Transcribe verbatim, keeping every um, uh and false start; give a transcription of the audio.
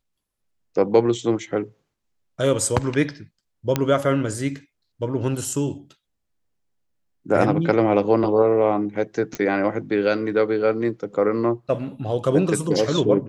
طب بابلو صوته مش حلو. ايوه بس بابلو بيكتب، بابلو بيعرف يعمل مزيكا، بابلو مهندس صوت. لا انا فاهمني؟ بتكلم على غنى بره عن حتة، يعني واحد بيغني ده بيغني، انت قارنا طب ما هو كابونجا حتة صوته مش بقى حلو الصوت. برضه.